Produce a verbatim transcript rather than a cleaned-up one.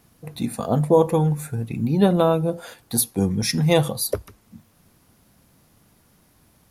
Die Verantwortung für die Niederlage des böhmischen Heeres.